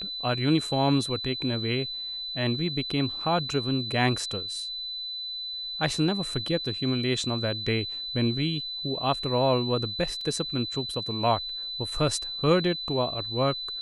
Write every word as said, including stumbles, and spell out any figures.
our uniforms were taken away, and we became hard-driven gangsters. I shall never forget the humiliation of that day when we, who after all were the best disciplined troops of the lot, were first herded to our work